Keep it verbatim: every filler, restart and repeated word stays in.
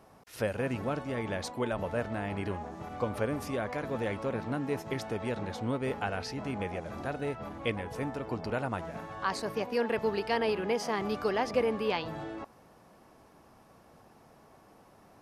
Ferrer y Guardia y la Escuela Moderna en Irún. Conferencia a cargo de Aitor Hernández este viernes nueve a las siete y media de la tarde en el Centro Cultural Amaya. Asociación Republicana Irunesa Nicolás Gerendiain.